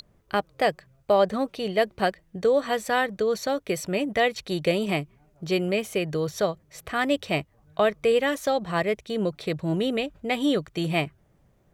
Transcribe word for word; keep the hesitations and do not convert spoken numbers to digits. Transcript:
अब तक पौधों की लगभग दो हजार दो सौ किस्में दर्ज की गई हैं, जिनमें से दो सौ स्थानिक हैं और तेरह सौ भारत की मुख्य भूमि में नहीं उगती हैं।